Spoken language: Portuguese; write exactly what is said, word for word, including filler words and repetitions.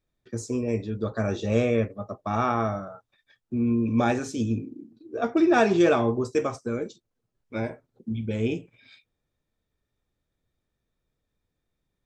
assim, né, de, do acarajé, do vatapá, hum, mas assim, a culinária em geral, eu gostei bastante, né, comi bem.